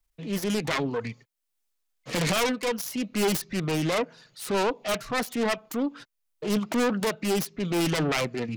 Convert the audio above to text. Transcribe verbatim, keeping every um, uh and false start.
easily download it. And here you can see P H P mailer. So at first you have to include the P H P mailer library.